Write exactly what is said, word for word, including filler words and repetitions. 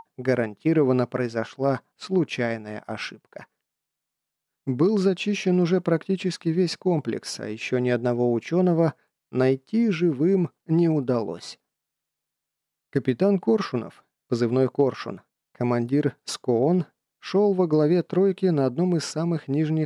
Гарантированно произошла случайная ошибка. Был зачищен уже практически весь комплекс, а еще ни одного ученого найти живым не удалось. Капитан Коршунов, позывной Коршун, командир СКООН, шел во главе тройки на одном из самых нижних